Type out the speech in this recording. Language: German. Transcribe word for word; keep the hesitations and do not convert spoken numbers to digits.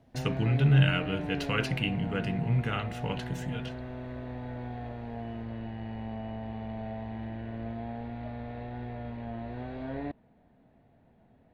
Das verbundene Erbe wird heute gegenüber den Ungarn fortgeführt.